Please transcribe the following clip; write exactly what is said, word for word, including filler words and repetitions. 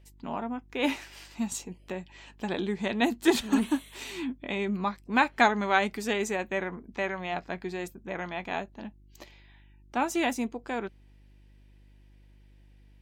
nuoramakkeen ja sitten tälle lyhennettynä. Ei Mäkkarmi vai kyseisiä term- termiä tai kyseistä termiä käyttänyt. Tanssiaisiin pukeudut